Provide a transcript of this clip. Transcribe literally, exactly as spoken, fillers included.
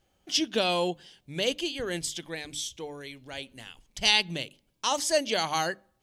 don't you go make it your Instagram story right now. Tag me. I'll send you a heart.